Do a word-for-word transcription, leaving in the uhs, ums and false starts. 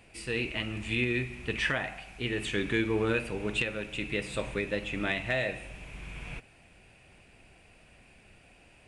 See and view the track either through Google Earth or whichever G P S software that you may have.